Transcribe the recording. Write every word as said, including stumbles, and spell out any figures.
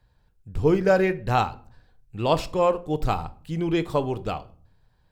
ঢৈলারের ঢাক, লস্কর কোথা কিনুরে খবর দাও